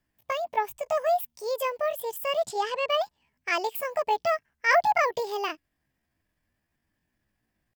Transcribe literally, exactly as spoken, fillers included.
ପାଇଁ ପ୍ରସ୍ତୁତ ହୋଇ ସ୍କି ଜମ୍ପର ଶୀର୍ଷରେ ଠିଆ ହେବା ବେଳେ ଆଲେକ୍ସଙ୍କ ପେଟ ଆଉଟି ପାଉଟି ହେଲା।